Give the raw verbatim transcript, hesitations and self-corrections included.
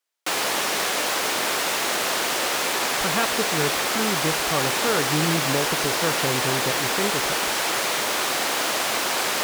Perhaps if you're a true disk connoisseur, you need multiple search engines at your fingertips.